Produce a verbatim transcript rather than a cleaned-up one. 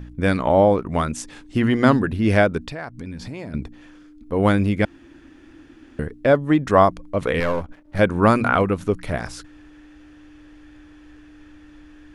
Then all at once he remembered he had the tap in his hand, but when he got there, every drop of ale had run out of the cask.